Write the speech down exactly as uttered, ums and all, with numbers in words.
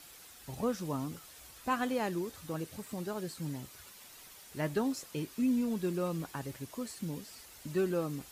rejoindre, parler à l'autre dans les profondeurs de son être. La danse est union de l'homme avec le cosmos, de l'homme